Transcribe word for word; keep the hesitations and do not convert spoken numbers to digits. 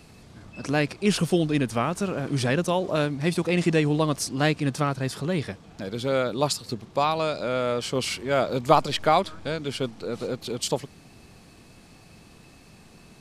Het lijk is gevonden in het water. Uh, u zei dat al. Uh, heeft u ook enig idee hoe lang het lijk in het water heeft gelegen? Nee, dat is uh, lastig te bepalen. Uh, zoals, ja, het water is koud, hè, dus het, het, het, het stoffelijk